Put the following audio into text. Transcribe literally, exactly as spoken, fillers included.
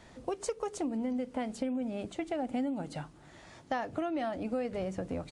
꼬치꼬치 묻는 듯한 질문이 출제가 되는 거죠. 자, 그러면 이거에 대해서도 역시